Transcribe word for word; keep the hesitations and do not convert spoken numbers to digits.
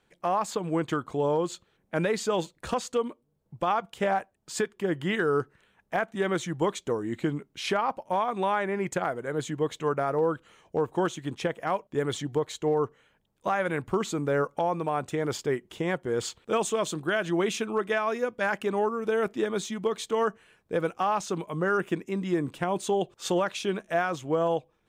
awesome winter clothes, and they sell custom Bobcat Sitka gear at the M S U Bookstore. You can shop online anytime at M S U bookstore dot org, or of course you can check out the M S U Bookstore live and in person there on the Montana State campus. They also have some graduation regalia back in order there at the M S U Bookstore. They have an awesome American Indian Council selection as well.